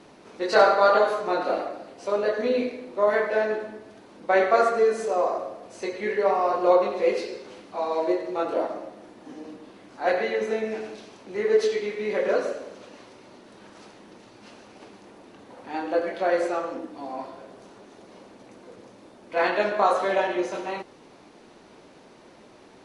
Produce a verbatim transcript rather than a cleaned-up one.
which are part of mantra. So let me go ahead and bypass this uh, security uh, login page uh, with mantra. I'll be using live H T T P headers, and let me try some uh, random password and username.